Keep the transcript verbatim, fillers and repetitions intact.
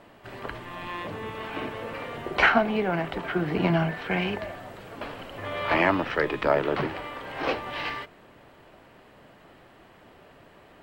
Tom, you don't have to prove that you're not afraid. I am afraid to die, Libby.